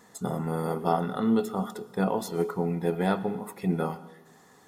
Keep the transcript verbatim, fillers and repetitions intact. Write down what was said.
Die Maßnahme war in Anbetracht der Auswirkungen der Werbung auf Kinder